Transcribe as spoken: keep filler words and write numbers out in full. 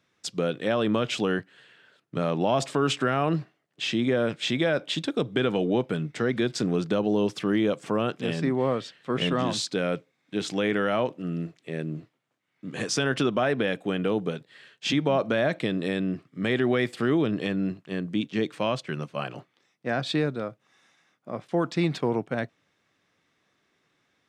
But Allie Muchler uh, lost first round. She got she got she took a bit of a whooping. Trey Goodson was double oh three up front. Yes, and, he was first and round. Just uh, just laid her out and and sent her to the buyback window. But she bought back and, and made her way through and, and and beat Jake Foster in the final. Yeah, she had a, a fourteen total pack.